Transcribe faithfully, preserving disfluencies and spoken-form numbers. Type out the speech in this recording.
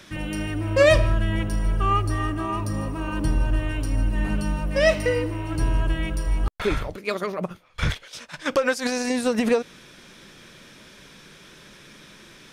Para não ser significado.